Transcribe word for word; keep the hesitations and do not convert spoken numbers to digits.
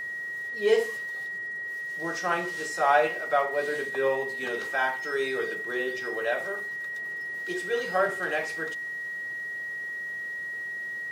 if we're trying to decide about whether to build, you know, the factory or the bridge or whatever, it's really hard for an expert